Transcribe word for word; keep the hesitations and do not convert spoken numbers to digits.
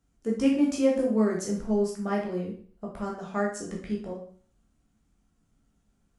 The dignity of the words imposed mightily upon the hearts of the people.